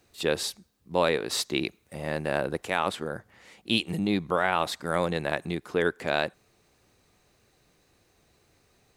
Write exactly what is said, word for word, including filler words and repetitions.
just, boy, it was steep. And uh, the cows were eating the new browse growing in that new clear cut.